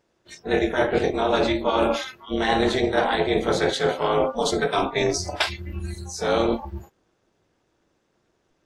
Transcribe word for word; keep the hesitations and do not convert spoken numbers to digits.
ready factor technology for managing the I T infrastructure for most of the companies. So